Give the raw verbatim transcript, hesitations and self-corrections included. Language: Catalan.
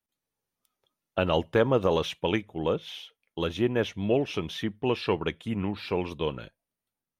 En el tema de les pel·lícules, la gent és molt sensible sobre quin ús se'ls dóna.